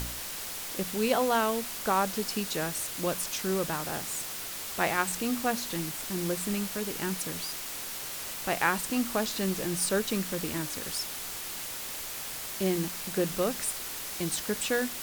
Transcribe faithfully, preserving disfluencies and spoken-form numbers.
If we allow God to teach us what's true about us, by asking questions and listening for the answers, by asking questions and searching for the answers, in good books, in scripture,